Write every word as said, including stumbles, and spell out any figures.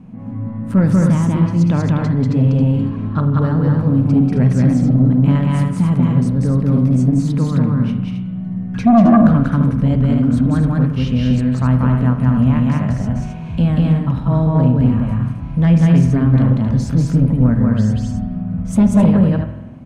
For a savage start to the day, a well-appointed dressing room adds fabulous built-in storage. Two uncomfortable bedrooms, one of which shares private balcony access, and a hallway bath, nicely rounded out the sleeping quarters. Set way up